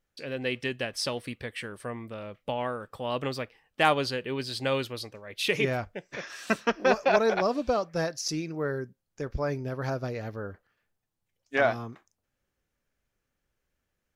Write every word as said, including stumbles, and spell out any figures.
and then they did that selfie picture from the bar or club, and I was like, that was it. It was his nose wasn't the right shape. Yeah. what, what I love about that scene where they're playing Never Have I Ever. Yeah. Um,